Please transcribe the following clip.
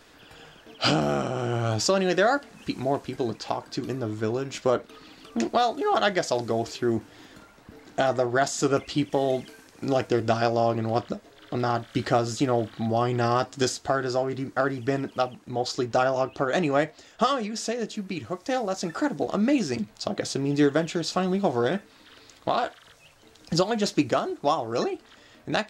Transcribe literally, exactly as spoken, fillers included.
So anyway, there are pe more people to talk to in the village, but, well, you know what, I guess I'll go through uh, the rest of the people, like their dialogue and whatnot, because, you know, why not? This part has already already been a mostly dialogue part anyway. Huh, you say that you beat Hooktail? That's incredible, amazing. So I guess it means your adventure is finally over, eh? What? It's only just begun? Wow, really? In that